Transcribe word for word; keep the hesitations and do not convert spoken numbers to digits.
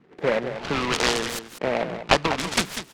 who is, uh, I believe,